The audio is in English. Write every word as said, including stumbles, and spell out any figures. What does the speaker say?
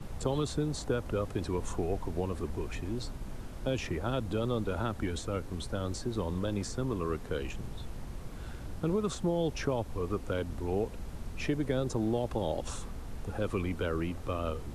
Thomasin stepped up into a fork of one of the bushes, as she had done under happier circumstances on many similar occasions, and with a small chopper that they'd brought, she began to lop off the heavily buried boughs.